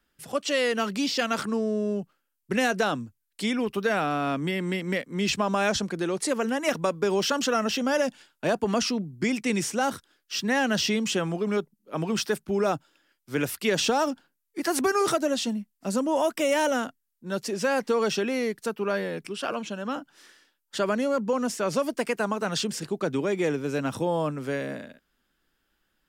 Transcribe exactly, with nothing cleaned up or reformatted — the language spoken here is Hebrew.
לפחות שנרגיש שאנחנו בני אדם. כאילו, אתה יודע, מי, מי, מי, מי ישמע מה היה שם כדי להוציא, אבל נניח, בראשם של האנשים האלה, היה פה משהו בלתי נסלח, שני אנשים שאמורים להיות, אמורים לשתף פעולה ולהפקיע שער, התעצבנו אחד על השני. אז אמרו, אוקיי, יאללה, נוציא, זה התיאוריה שלי, קצת אולי תלושה, לא משנה מה. עכשיו, אני אומר, בוא נעשה, עזוב את הקטע, אמרת, אנשים שיחקו כדורגל, וזה נכון, ו...